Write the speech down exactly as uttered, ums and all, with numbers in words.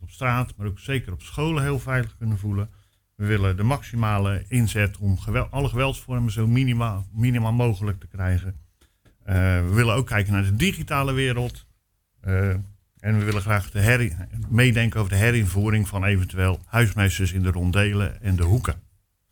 op straat, maar ook zeker op scholen heel veilig kunnen voelen. We willen de maximale inzet om geweld, alle geweldsvormen zo minimaal, minimaal mogelijk te krijgen. Uh, we willen ook kijken naar de digitale wereld. Uh, en we willen graag de her, meedenken over de herinvoering van eventueel huismeesters in de rondelen en de hoeken.